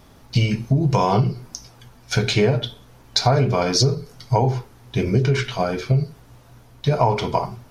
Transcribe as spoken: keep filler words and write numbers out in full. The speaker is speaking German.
Die U-Bahn verkehrt teilweise auf dem Mittelstreifen der Autobahn.